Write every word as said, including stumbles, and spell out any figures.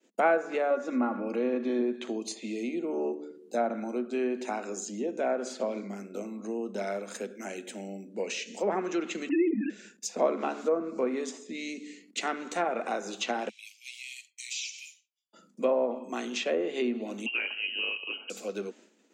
بعضی از موارد توصیه‌ای رو در مورد تغذیه در سالمندان رو در خدمتتون باشیم. خب همونجوری که می‌دونید سالمندان بایستی کمتر از چربی با منشأ حیوانی استفاده بکنند.